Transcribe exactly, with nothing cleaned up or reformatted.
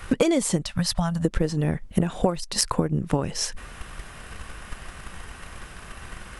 "I'm innocent," responded the prisoner in a hoarse, discordant voice.